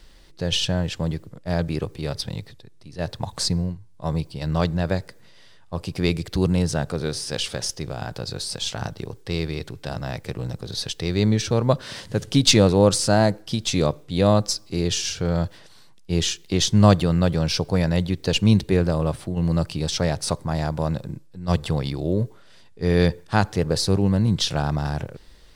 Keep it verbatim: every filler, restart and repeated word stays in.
és mondjuk elbíró piac mondjuk tízet maximum, amik ilyen nagy nevek, akik végig turnézzák az összes fesztivált, az összes rádiót, tévét, utána elkerülnek az összes tévéműsorba. Tehát kicsi az ország, kicsi a piac, és, és, és nagyon-nagyon sok olyan együttes, mint például a Full Moon, aki a saját szakmájában nagyon jó, háttérbe szorul, mert nincs rá már